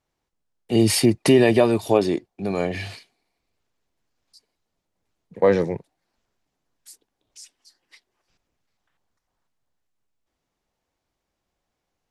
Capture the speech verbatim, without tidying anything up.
Et c'était la guerre de Croisée. Dommage. Ouais, j'avoue.